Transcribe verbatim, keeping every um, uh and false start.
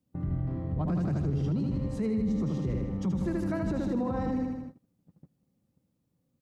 私たちと一緒に聖日として直接感謝してもらえる